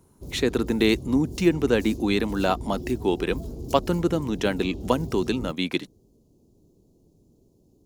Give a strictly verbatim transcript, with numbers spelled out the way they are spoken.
ക്ഷേത്രത്തിന്റെ നൂറ്റി എൺപത് അടി ഉയരമുള്ള മധ്യഗോപുരം പത്തൊൻപതാം നൂറ്റാണ്ടിൽ വൻതോതിൽ നവീകരിച്ചു.